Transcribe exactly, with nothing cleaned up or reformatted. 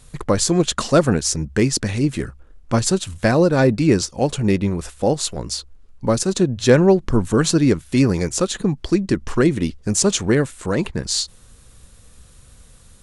like by so much cleverness and base behavior, by such valid ideas alternating with false ones, by such a general perversity of feeling and such complete depravity and such rare frankness.